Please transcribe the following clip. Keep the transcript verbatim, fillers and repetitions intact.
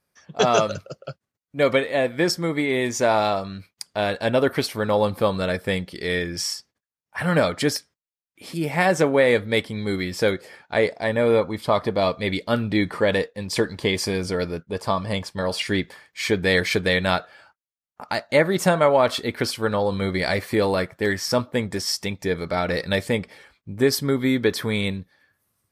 Um, no, but uh, this movie is um, uh, another Christopher Nolan film that I think is, I don't know, just he has a way of making movies. So I, I know that we've talked about maybe undue credit in certain cases, or the, the Tom Hanks, Meryl Streep, should they or should they not. I, every time I watch a Christopher Nolan movie, I feel like there's something distinctive about it. And I think this movie, between